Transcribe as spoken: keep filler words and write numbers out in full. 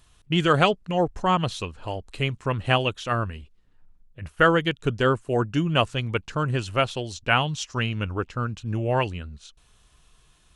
Neither help nor promise of help came from Halleck's army, and Farragut could therefore do nothing but turn his vessels downstream and return to New Orleans.